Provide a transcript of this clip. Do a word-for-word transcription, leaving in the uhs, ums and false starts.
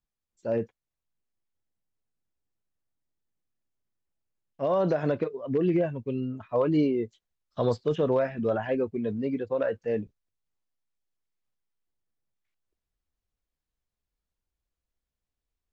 ساعتها. اه ده احنا ك... بقول لك ايه، احنا كنا حوالي خمستاشر واحد ولا حاجه، كنا بنجري طالع التالت.